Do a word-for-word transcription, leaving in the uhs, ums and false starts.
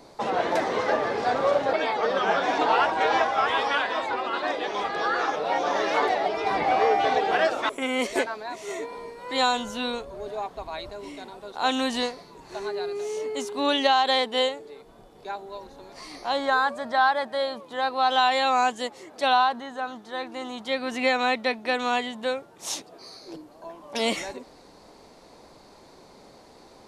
प्रियांशु, वो जो आपका भाई था, वो क्या नाम था उसका? अनुज। कहाँ जा रहे थे? स्कूल जा रहे थे। क्या हुआ उस समय? यहाँ से जा रहे थे, ट्रक वाला आया, वहाँ से चढ़ा दी, हम ट्रक के नीचे घुस गए, हमारी टक्कर मारी तो।